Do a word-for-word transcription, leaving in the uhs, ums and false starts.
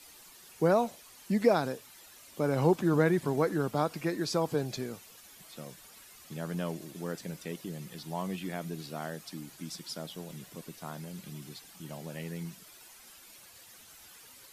Well, you got it, but I hope you're ready for what you're about to get yourself into. So you never know where it's going to take you, and as long as you have the desire to be successful and you put the time in and you just you don't let anything